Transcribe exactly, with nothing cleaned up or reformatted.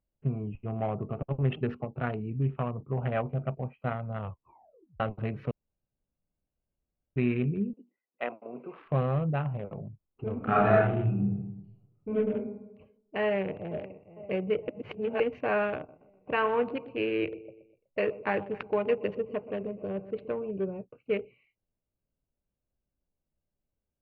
sim, de um modo totalmente descontraído e falando pro réu que é para postar na, nas redes sociais dele, é muito fã da réu. Que o cara é... Uhum. É, é, é de, de pensar para onde que as escolhas desses representantes estão indo, né? Porque